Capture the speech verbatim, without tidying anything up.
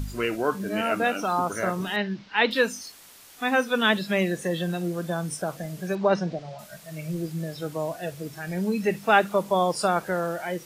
It's the way it worked. No, and that's I'm, I'm awesome. And I just, my husband and I just made a decision that we were done stuffing because it wasn't going to work. I mean, he was miserable every time. And we did flag football, soccer, ice